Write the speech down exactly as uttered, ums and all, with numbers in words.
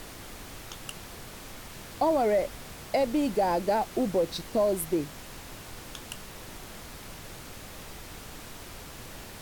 O nwere ebe ị ga-aga ụbọchị Tọzdee.